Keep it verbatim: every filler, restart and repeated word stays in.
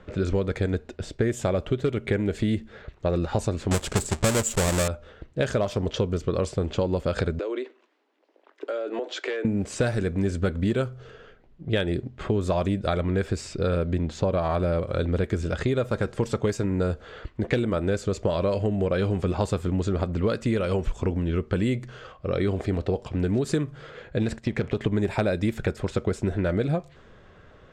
الاسبوع ده كانت سبيس على تويتر اتكلمنا فيه على اللي حصل في ماتش كريستال بالاس وعلى اخر عشر ماتشات بالنسبه لارسنال ان شاء الله في اخر الدوري. الماتش كان سهل بنسبه كبيره، يعني فوز عريض على منافس بينصارع على المراكز الاخيره، فكانت فرصه كويسه ان نتكلم مع الناس ونسمع ارائهم ورأيهم في اللي حصل في الموسم لحد دلوقتي، رأيهم في الخروج من اليوروبا ليج، رأيهم في متوقع من الموسم. الناس كتير كانت بتطلب مني الحلقه دي، فكانت فرصه كويسه ان احنا نعملها.